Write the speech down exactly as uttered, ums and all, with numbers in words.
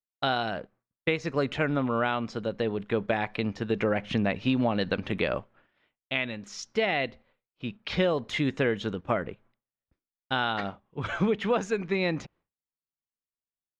uh, basically turn them around so that they would go back into the direction that he wanted them to go. And instead, he killed two-thirds of the party, uh, which wasn't the intent.